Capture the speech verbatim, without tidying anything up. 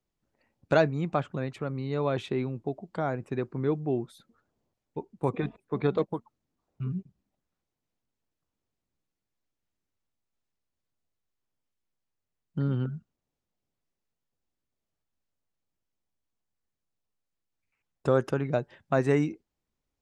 Pra mim, particularmente pra mim, eu achei um pouco caro, entendeu? Pro meu bolso. Po- Porque, porque eu tô com. Hum, uhum. Tô, tô ligado. Mas aí.